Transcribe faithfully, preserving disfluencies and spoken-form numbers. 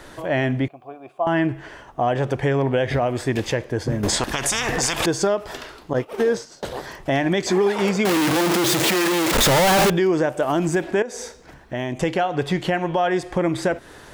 and be completely fine. Uh, I just have to pay a little bit extra, obviously, to check this in. So that's it. Zip this up like this, and it makes it really easy when you're going through security. So all I have to do is I have to unzip this and take out the two camera bodies, put them separate.